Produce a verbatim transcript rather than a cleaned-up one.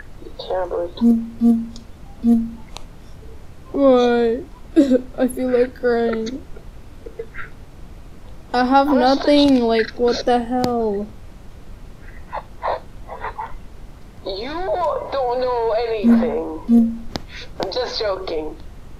Terribly. Why? I feel like crying. I have nothing, like, what the hell? You don't know anything. I'm just joking.